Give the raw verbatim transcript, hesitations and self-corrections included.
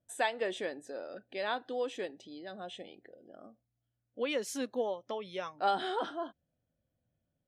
三个选择，给他多选题，让他选一个这样。我也试过，都一样。